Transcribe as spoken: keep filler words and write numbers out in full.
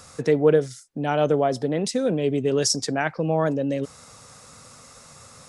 that they would have not otherwise been into, and maybe they listened to Macklemore and then they